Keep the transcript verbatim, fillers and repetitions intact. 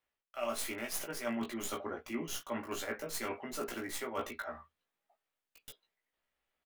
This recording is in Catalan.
A les finestres hi ha motius decoratius com rosetes i alguns de tradició gòtica.